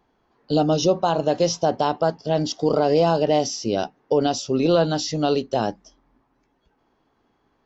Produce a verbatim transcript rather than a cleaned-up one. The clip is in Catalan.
La major part d'aquesta etapa transcorregué a Grècia, on assolí la nacionalitat.